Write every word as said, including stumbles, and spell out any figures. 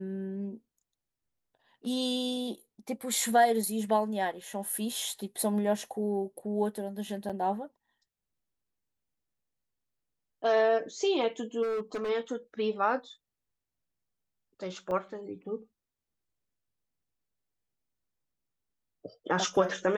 E tipo, os chuveiros e os balneários são fixes, tipo, são melhores que o, que o outro onde a gente andava. Ah, sim, é tudo, também é tudo privado. Tens portas e tudo. Acho que o Ok. outro também